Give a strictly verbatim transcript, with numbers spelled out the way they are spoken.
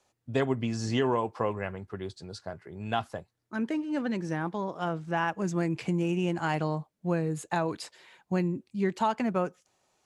there would be zero programming produced in this country. Nothing. I'm thinking of an example of that was when Canadian Idol was out. When you're talking about